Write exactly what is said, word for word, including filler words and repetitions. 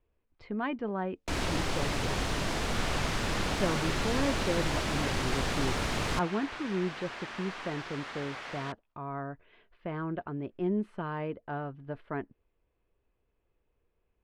To my delight, he said yes. So before I share that interview with you, I want to read just a few sentences that are found on the inside of the front